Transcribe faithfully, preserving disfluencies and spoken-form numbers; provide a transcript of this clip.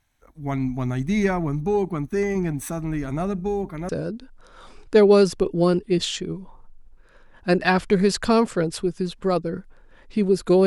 one one idea, one book, one thing, and suddenly another book, another... Said, there was but one issue. And after his conference with his brother, he was going